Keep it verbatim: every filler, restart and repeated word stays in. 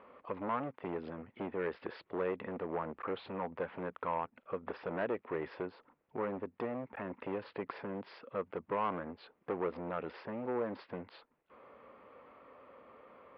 of monotheism either as displayed in the one personal definite God of the Semitic races or in the dim pantheistic sense of the Brahmins, there was not a single instance